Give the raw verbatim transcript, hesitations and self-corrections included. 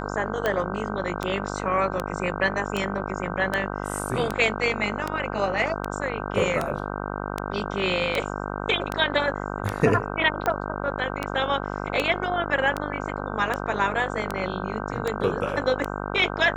acusando de lo mismo de James Charles, lo que siempre anda haciendo, que siempre anda sí. con gente menor y todo eso, y que Total. y que y cuando cuando Tati estaba, ella no en verdad no dice como malas palabras en el YouTube, entonces Total. cuando, cuando